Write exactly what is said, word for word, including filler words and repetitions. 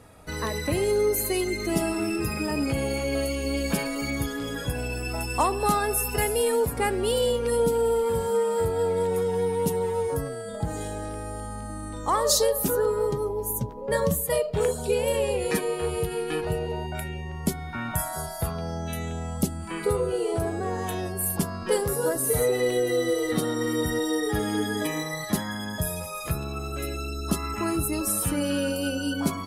Adeus então clamei, ó, mostra-me o caminho, ó Jesus, não sei porquê tu me amas tanto assim, pois eu sei